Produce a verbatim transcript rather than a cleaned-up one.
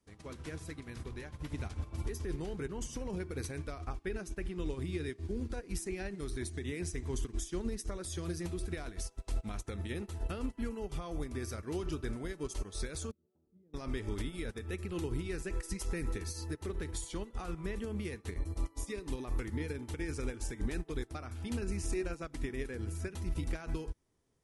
en cualquier segmento de actividad. Este nombre no solo representa apenas tecnología de punta y seis años de experiencia en construcción de instalaciones industriales, mas también amplio know-how en desarrollo de nuevos procesos y en la mejoría de tecnologías existentes de protección al medio ambiente, siendo la primera empresa del segmento de parafinas y ceras a obtener el certificado